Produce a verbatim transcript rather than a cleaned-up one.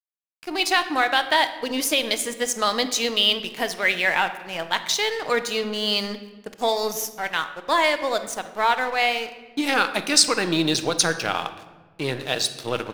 Can we talk more about that? When you say misses this moment, do you mean because we're a year out from the election, or do you mean the polls are not reliable in some broader way? Yeah, I guess what I mean is, what's our job in as political